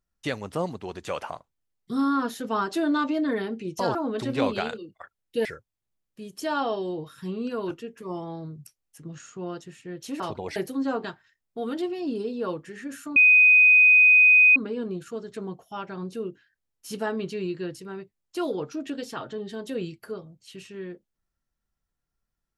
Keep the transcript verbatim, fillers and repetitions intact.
见过这么多的教堂啊，是吧？就是那边的人比较，哦，像我们这宗教感边也有，对，是比较很有这种怎么说，就是其实对出都是。宗教感，我们这边也有，只是说没有你说的这么夸张，就几百米就一个，几百米，就我住这个小镇上就一个，其实